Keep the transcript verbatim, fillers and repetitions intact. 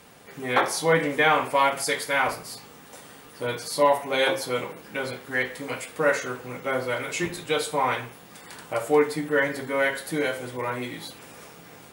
you know, it's swaging down five to six thousandths. So it's a soft lead, so it doesn't create too much pressure when it does that, and it shoots it just fine. Uh, forty-two grains of Go X two F is what I use.